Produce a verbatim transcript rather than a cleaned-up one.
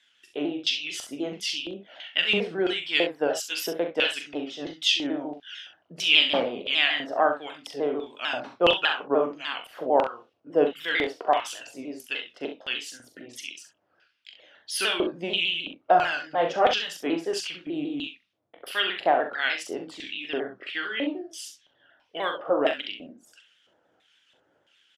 A G C and T, and these really give the specific designation to D N A and are going to um, build that roadmap for the various processes that take place in species. So the um, nitrogenous bases can be further categorized into either purines or pyrimidines.